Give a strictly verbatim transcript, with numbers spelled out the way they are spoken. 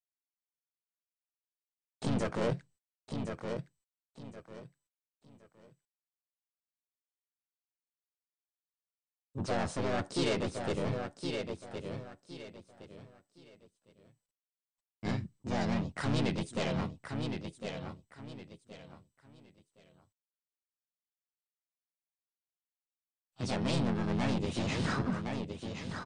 金属、金属、金属、金属。じゃあそれは木でできてる。木でできてる。木でできてる。木でできてる。ん？じゃあ何？紙でできてるの？紙でできてるの？紙でできてるの？紙でできてるの？え、じゃあメインの部分何でできるの？何でできるの？